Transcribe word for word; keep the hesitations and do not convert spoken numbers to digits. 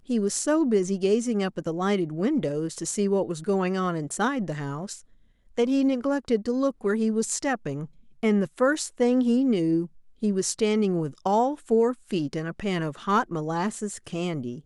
He was so busy gazing up at the lighted windows to see what was going on inside the house that he neglected to look where he was stepping, and the first thing he knew, he was standing with all four feet in a pan of hot molasses candy.